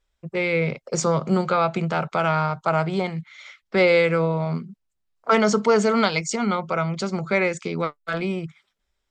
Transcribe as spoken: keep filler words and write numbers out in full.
eh, eso nunca va a pintar para, para bien, pero bueno, eso puede ser una lección, ¿no? Para muchas mujeres que igual